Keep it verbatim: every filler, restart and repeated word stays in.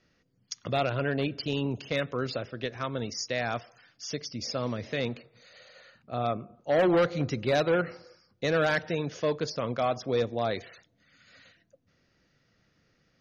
about one hundred eighteen campers, I forget how many staff, sixty some I think, um, all working together, interacting, focused on God's way of life.